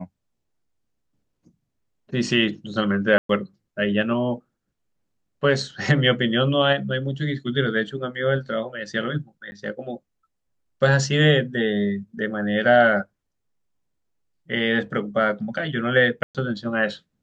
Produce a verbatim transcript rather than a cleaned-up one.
Sí, sí, totalmente de acuerdo. Ahí ya no, pues en mi opinión no hay, no hay mucho que discutir. De hecho, un amigo del trabajo me decía lo mismo, me decía como, pues así de, de, de manera eh, despreocupada, como que "Ay, yo no le presto atención a eso".